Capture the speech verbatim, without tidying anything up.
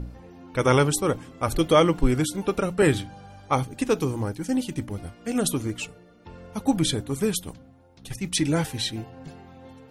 Κατάλαβες τώρα? Αυτό το άλλο που είδες είναι το τραπέζι. Α, κοίτα το δωμάτιο, δεν είχε τίποτα. Έλα να στο δείξω. Ακούμπησε το, δες το. Και αυτή η ψηλάφιση